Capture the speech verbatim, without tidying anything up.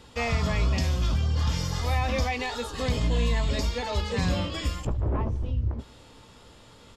Day right now. We're out here right now at the spring clean, having a good old time.